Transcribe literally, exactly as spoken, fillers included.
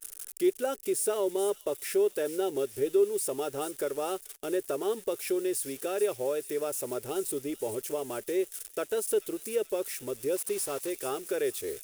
કેટલાક કિસ્સાઓમાં, પક્ષો તેમના મતભેદોનું સમાધાન કરવા અને તમામ પક્ષોને સ્વીકાર્ય હોય તેવા સમાધાન સુધી પહોંચવા માટે તટસ્થ તૃતીય પક્ષ મધ્યસ્થી સાથે કામ કરે છે.